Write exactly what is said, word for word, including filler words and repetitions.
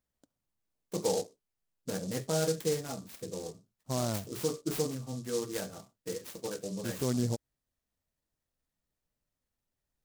ちょっとネパール系なんですけど、はい、嘘、嘘日本料理屋があって、そこでオムライス。嘘日本